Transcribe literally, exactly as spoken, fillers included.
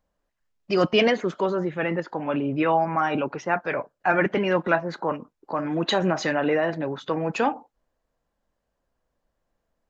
Digo, tienen sus cosas diferentes como el idioma y lo que sea, pero haber tenido clases con, con muchas nacionalidades me gustó mucho.